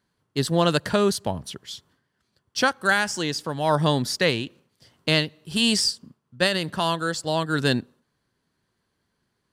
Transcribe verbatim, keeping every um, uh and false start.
is one of the co-sponsors. Chuck Grassley is from our home state, and he's been in Congress longer than